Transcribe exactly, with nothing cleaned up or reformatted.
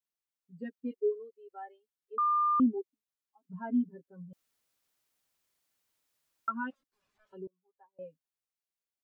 जबकि दोनों दीवारें इतनी मोटी और भारी भरकम हैं, पहाड़ मालूम होता है।